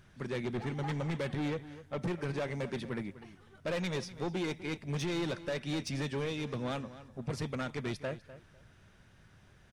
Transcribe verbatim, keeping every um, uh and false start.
पड़ जाएगी, फिर मम्मी मम्मी बैठी हुई है और फिर घर जाके मेरे पीछे पड़ेगी। पर एनीवेज वो भी एक एक मुझे ये लगता है कि ये चीजें जो है ये भगवान ऊपर से बना के भेजता है।